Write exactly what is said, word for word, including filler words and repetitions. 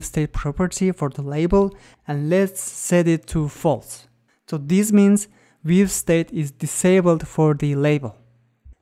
state property for the label, and let's set it to false. So this means view state is disabled for the label.